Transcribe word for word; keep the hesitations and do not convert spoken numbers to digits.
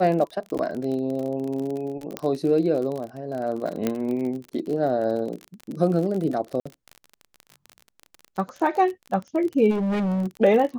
Quen đọc sách của bạn thì hồi xưa tới giờ luôn à? Hay là bạn chỉ là hứng hứng lên thì đọc thôi? Đọc sách á, đọc sách thì mình đấy là